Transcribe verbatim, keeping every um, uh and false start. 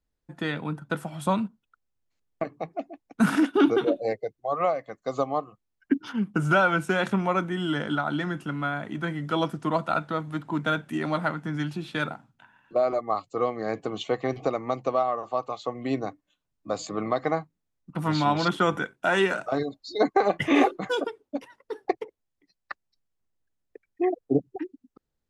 وانت وانت بترفع حصان. تصدق هي كانت مرة، هي كانت كذا مرة. بس لا، بس هي اخر مره دي اللي اللي علمت لما ايدك اتجلطت ورحت قعدت بقى في بيتكم ثلاث ايام ولا حاجه ما تنزلش الشارع. لا لا، مع احترامي يعني، انت مش فاكر انت لما انت بقى رفعت حسام بينا بس بالمكنة؟ كنت في مش المعموره مش الشاطئ، ايوه. ايوه.